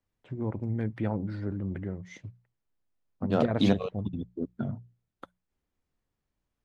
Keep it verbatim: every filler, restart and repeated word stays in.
Gördüm ve bir an üzüldüm biliyor musun? Hani Ya gerçekten. inanılmaz bir video ya.